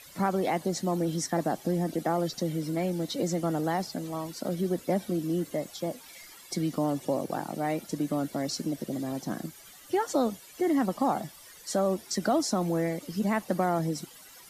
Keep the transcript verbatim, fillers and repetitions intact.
probably at this moment he's got about three hundred dollars to his name, which isn't going to last him long. So he would definitely need that check to be going for a while, right? To be going for a significant amount of time. He also didn't have a car. So to go somewhere, he'd have to borrow his